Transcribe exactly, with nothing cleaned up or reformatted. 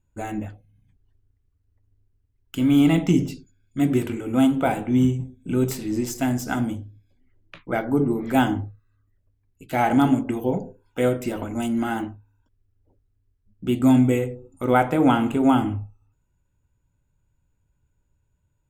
Uganda kimine tic me bito lulweny pa adwi Lord's Resistance Army wek gudwog gang i kare ma muduko pe otyeko lweny man. Bigombe orwatte wang ki wang.